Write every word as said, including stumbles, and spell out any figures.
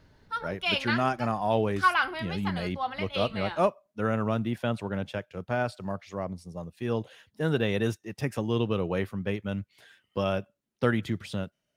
right? But you're not going to always, you know, you may look up and you're like, oh, they're in a run defense. We're going to check to a pass. DeMarcus Robinson's on the field. At the end of the day, it is it takes a little bit away from Bateman, but thirty-two percent